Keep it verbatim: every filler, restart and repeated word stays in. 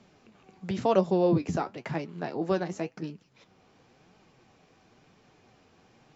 before the whole world wakes up that kind like overnight cycling